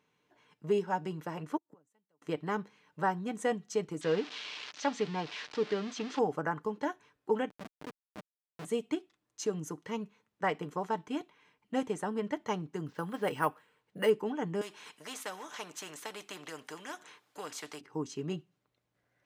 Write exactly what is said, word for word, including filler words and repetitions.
vì hòa bình và hạnh phúc của dân tộc Việt Nam và nhân dân trên thế giới. Trong dịp này, Thủ tướng Chính phủ và đoàn công tác cũng đã đến di tích Trường Dục Thanh tại thành phố Phan Thiết, nơi thầy giáo Nguyễn Tất Thành từng sống và dạy học. Đây cũng là nơi ghi dấu hành trình ra đi tìm đường cứu nước của Chủ tịch Hồ Chí Minh.